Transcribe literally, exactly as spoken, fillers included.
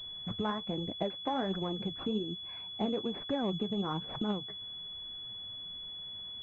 blackened as far as one could see, and it was still giving off smoke.